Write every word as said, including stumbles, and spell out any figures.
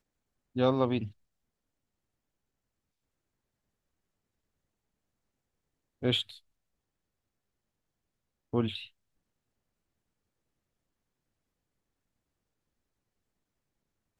يلا بينا. قشطة. قولي.